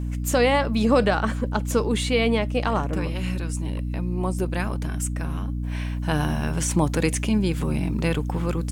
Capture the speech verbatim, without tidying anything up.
Co je výhoda a co už je nějaký alarm? To je hrozně moc dobrá otázka. S motorickým vývojem jde ruku v ruce